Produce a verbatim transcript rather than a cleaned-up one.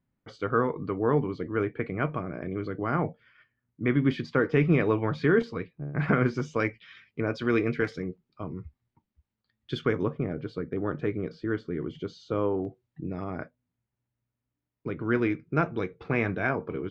the her- the world was like really picking up on it, and he was like, wow, maybe we should start taking it a little more seriously. I was just like, you know, that's a really interesting um just way of looking at it. Just like they weren't taking it seriously. It was just so not like really not like planned out, but it was